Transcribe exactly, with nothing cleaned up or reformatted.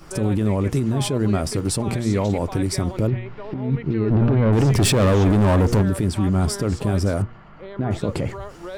Originalet innan jag kör remaster, sån kan ju jag vara till exempel. Mm. Du behöver inte köra originalet om det finns remaster, kan jag säga. Nej, okej. Okay.